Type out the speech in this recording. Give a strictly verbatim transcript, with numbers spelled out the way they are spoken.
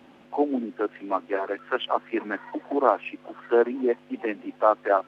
comunității maghiare să-și afirme cu curaj și cu tărie identitatea